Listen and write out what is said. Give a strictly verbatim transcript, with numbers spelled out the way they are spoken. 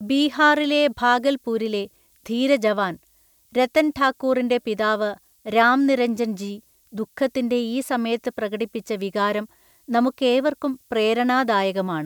ബീഹാറിലെ ഭാഗൽപൂരിലെ ധീരജവാൻ രതൻ ഠാക്കൂറിന്റെ പിതാവ് രാംനിരഞ്ജൻ ജി ദുഃഖത്തിന്റെ ഈ സമയത്ത് പ്രകടിപ്പിച്ച വികാരം നമുക്കേവർക്കും പ്രേരണാദായകമാണ്.